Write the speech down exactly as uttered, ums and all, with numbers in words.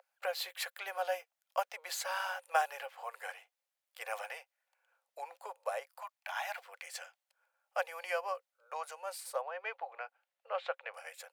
प्रशिक्षकले मलाई अति विषाद मानेर फोन गरे किनभने उनको बाइकको टायर फुटेछ अनि उनी अब डोजोमा समयमै पुग्न नसक्ने भएछन्।